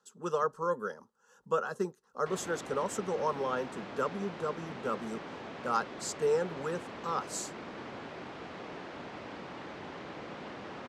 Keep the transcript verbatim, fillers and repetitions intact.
with our program. But I think our listeners can also go online to w w w dot stand with us